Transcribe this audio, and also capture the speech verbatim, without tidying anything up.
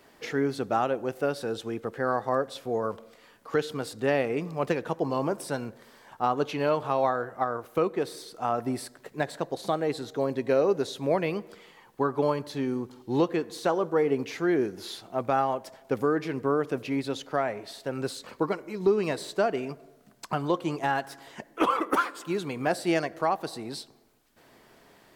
truths about it with us as we prepare our hearts for Christmas Day. I want to take a couple moments and uh, let you know how our, our focus uh, these next couple Sundays is going to go. This morning, we're going to look at celebrating truths about the virgin birth of Jesus Christ. And this we're going to be doing a study on looking at, excuse me, messianic prophecies.